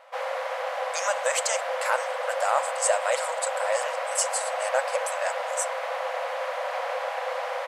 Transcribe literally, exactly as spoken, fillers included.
Niemand möchte, kann oder darf diese Erweiterung zur Geiseln institutioneller Kämpfe werden lassen.